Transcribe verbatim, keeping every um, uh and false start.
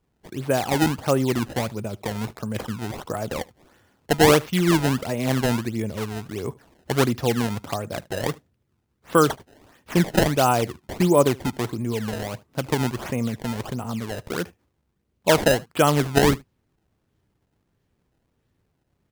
is that I didn't tell you what he said without getting his permission to describe it. But there are a few reasons I am going to give you an overview of what he told me in the car that day. First, since Sam died, two other people who knew him more have told me the same information on the record. Also, John was very